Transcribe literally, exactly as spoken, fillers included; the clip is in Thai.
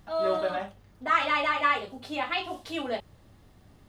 เร็วไปไหมได้ได้ได้ได้เดี๋ยวกูเคลียร์ให้ทุกคิวเลย